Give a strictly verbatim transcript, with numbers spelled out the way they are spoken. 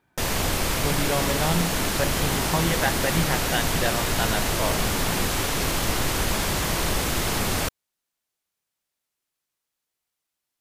مدیرعاملان و تیم‌های رهبری هستند که در آن صنعت کار می‌کنند.